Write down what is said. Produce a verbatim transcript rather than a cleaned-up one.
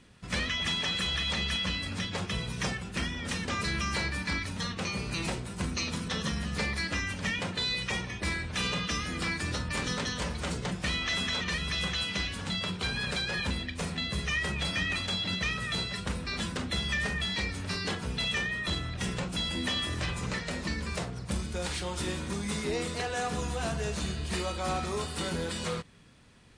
Changer couillé et l'air ouvert des yeux qui regardent aux fenêtres.